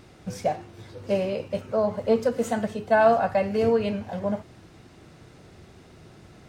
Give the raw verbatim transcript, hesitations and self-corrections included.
Eh, estos hechos que se han registrado acá en Leu y en algunos